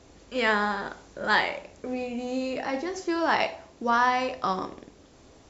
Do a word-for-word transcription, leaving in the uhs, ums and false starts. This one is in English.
ya like really I just feel like why um